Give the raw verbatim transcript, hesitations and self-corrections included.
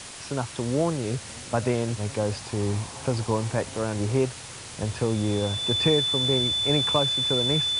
It's enough to warn you, but then it goes to physical impact around your head until you're deterred from being any closer to the nest.